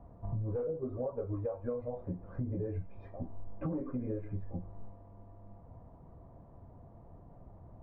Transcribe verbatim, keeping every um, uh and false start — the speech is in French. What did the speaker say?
Nous avons besoin d'abolir d'urgence les privilèges fiscaux, tous les privilèges fiscaux.